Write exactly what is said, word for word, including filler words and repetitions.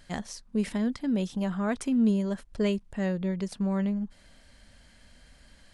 Yes, we found him making a hearty meal of plate powder this morning.